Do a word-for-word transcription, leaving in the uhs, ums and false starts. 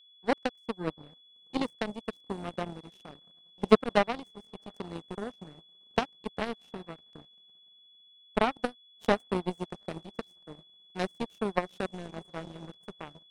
Вот как сегодня. Или в кондитерскую мадам Маришаль, где продавались восхитительные пирожные, так и таявшие во рту. Правда, частые визиты в кондитерскую, носившую волшебное название марципан,